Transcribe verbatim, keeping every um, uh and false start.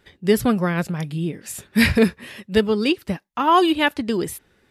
This one grinds my gears. The belief that all you have to do is